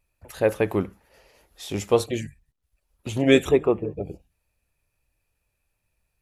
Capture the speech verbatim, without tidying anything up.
Très très cool. Je, je pense que je, je m'y mettrai quand on